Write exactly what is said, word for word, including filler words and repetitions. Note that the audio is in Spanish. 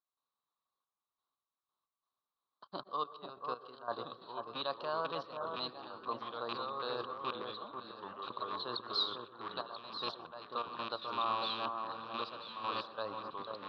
Okey, okey, okey, dale. Mira que adolescentemente fue un poco ahí súper curioso. Entonces, pues, claramente, pues, todo el mundo ha tomado los alcoholes tradicionales.